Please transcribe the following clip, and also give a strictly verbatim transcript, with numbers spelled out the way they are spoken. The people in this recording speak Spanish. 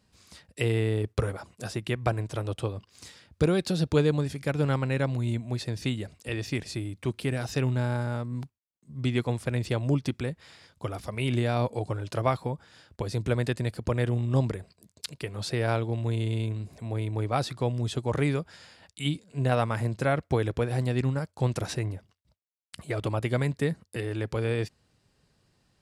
eh, prueba. Así que van entrando todos. Pero esto se puede modificar de una manera muy, muy sencilla. Es decir, si tú quieres hacer una videoconferencia múltiple con la familia o con el trabajo, pues simplemente tienes que poner un nombre que no sea algo muy, muy, muy básico, muy socorrido, y nada más entrar, pues le puedes añadir una contraseña. Y automáticamente eh, le puedes